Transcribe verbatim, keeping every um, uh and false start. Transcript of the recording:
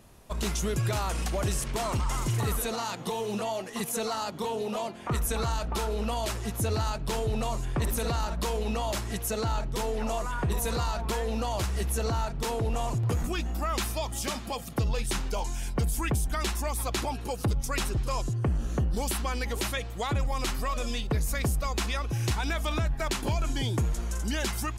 Fucking drip god, what is bomb? It's a lot going on, it's a lot going on, it's a lot going on, it's a lot going on, it's a lot going on, it's a lot going on, it's a lot going on, it's a lot going on. The quick brown fox jump off the lazy dog. The freak skunk cross a bump off the crazy dog. Most my nigga fake, why they wanna brother me? They say stop, young, I never let that bother me. Me and Drip